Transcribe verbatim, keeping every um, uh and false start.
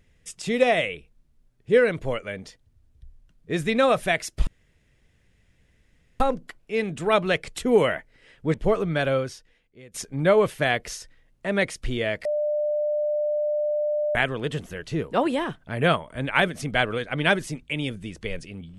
Today, here in Portland, is the NoFX Punk in Drublic Tour with Portland Meadows. It's NoFX, M X P X. Bad Religion's there, too. Oh, yeah. I know. And I haven't seen Bad Religion. I mean, I haven't seen any of these bands in